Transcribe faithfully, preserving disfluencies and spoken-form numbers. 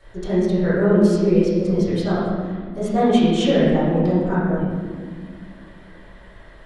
attends to her own serious business herself, as then she's sure of having it done properly.